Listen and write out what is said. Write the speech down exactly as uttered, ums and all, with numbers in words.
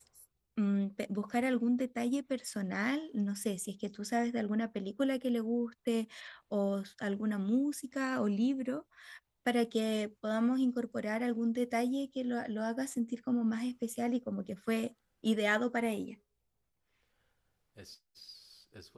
mm, pe- buscar algún detalle personal, no sé, si es que tú sabes de alguna película que le guste o s- alguna música o libro, para que podamos incorporar algún detalle que lo, lo haga sentir como más especial y como que fue ideado para ella. Es, es